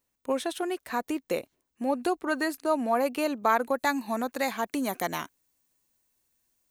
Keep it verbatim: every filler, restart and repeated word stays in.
ᱯᱨᱚᱥᱟᱥᱚᱱᱤᱠ ᱠᱷᱟᱹᱛᱤᱨᱛᱮ ᱢᱚᱫᱽᱫᱷᱚ ᱯᱨᱚᱫᱮᱥ ᱫᱚ ᱢᱚᱬᱮᱜᱮᱞ ᱵᱟᱨ ᱜᱚᱴᱟᱝ ᱦᱚᱱᱚᱛ ᱨᱮ ᱦᱟᱹᱴᱤᱧ ᱟᱠᱟᱱᱟ ᱾